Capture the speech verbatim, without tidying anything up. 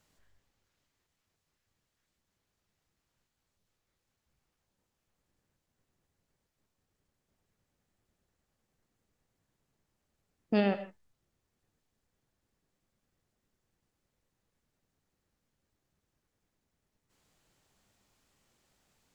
হুম।